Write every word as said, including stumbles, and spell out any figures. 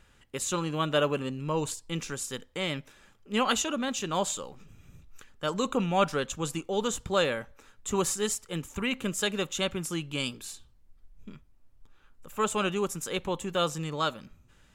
It's certainly the one that I would have been most interested in. You know, I should have mentioned also that Luka Modric was the oldest player to assist in three consecutive Champions League games. Hmm. The first one to do it since April two thousand eleven.